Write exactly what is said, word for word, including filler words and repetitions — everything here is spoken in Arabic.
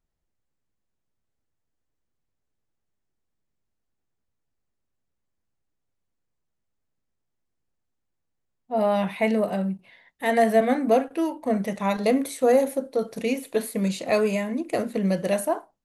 اه، حلو قوي. انا زمان برضو كنت اتعلمت شوية في التطريز، بس مش قوي يعني، كان في المدرسة.